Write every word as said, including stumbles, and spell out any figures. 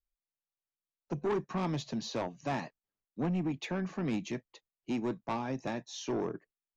The boy promised himself that, when he returned from Egypt, he would buy that sword.